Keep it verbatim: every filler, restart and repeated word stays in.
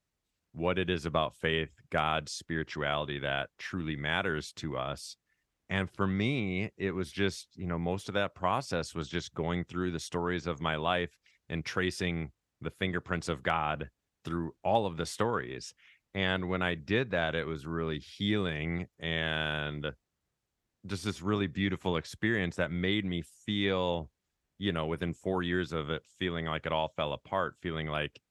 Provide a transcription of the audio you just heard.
what it is about faith, God, spirituality that truly matters to us. And for me, it was just, you know, most of that process was just going through the stories of my life and tracing the fingerprints of God through all of the stories. And when I did that, it was really healing and just this really beautiful experience that made me feel, you know, within four years of it, feeling like it all fell apart, feeling like